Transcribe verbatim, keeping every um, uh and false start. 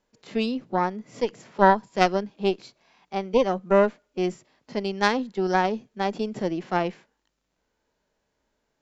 three one six four seven H and date of birth is twenty-ninth July nineteen thirty-five.